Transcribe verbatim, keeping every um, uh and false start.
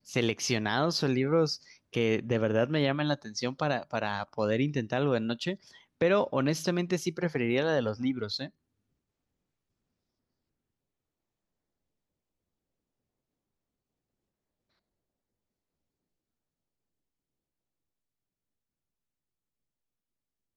seleccionados o libros que de verdad me llaman la atención para, para poder intentar algo de noche, pero honestamente sí preferiría la de los libros, ¿eh?